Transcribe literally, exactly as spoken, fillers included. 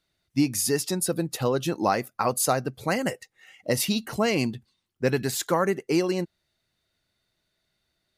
the existence of intelligent life outside the planet, as he claimed that a discarded alien